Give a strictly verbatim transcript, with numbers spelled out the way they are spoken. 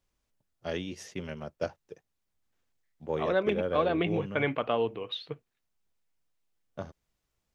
Ahí sí me mataste. Voy ahora a mismo, ahora mismo están empatados dos.